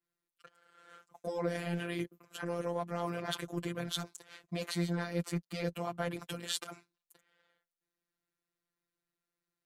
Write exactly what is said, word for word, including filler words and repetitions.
Kuule Henry, sanoi rouva Brown ja laski kutimensa. Miksi sinä etsit tietoa Paddingtonista?